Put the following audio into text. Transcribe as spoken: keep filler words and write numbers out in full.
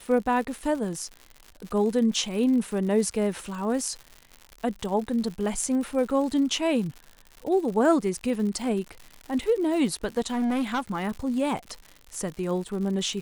for a bag of feathers, a golden chain for a nosegay of flowers, a dog and a blessing for a golden chain. All the world is give and take, and who knows but that I may have my apple yet," said the old woman as she